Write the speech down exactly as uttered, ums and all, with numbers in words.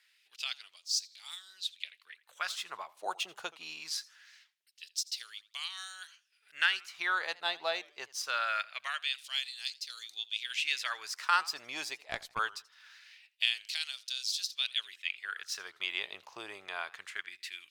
We're talking about cigars. We got a great question about fortune cookies. It's Terry Bar night here at Nightlight. It's uh, a bar band Friday night. Terry will be here. She is our Wisconsin music expert and kind of does just about everything here at Civic Media, including uh, contribute to